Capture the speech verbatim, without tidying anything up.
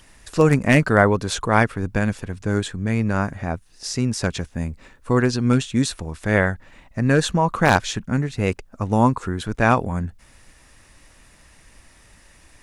Floating anchor I will describe for the benefit of those who may not have seen such a thing, for it is a most useful affair, and no small craft should undertake a long cruise without one.